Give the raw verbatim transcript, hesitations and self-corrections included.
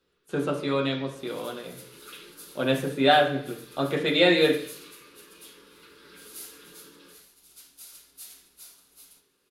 sensaciones, emociones o necesidades incluso, aunque sería divertido.